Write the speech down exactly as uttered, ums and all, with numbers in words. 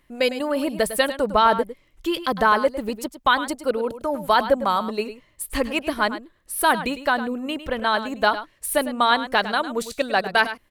ਮੈਨੂੰ ਇਹ ਦੱਸਣ ਤੋਂ ਬਾਅਦ ਕੀ ਅਦਾਲਤ ਵਿੱਚ ਪੰਜ ਕਰੋੜ ਤੋਂ ਵੱਧ ਮਾਮਲੇ ਸਥਗਿਤ ਹਨ, ਸਾਡੀ ਕਾਨੂੰਨੀ ਪ੍ਰਣਾਲੀ ਦਾ ਸਨਮਾਨ ਕਰਨਾ ਮੁਸ਼ਕਲ ਲੱਗਦਾ ਹੈ।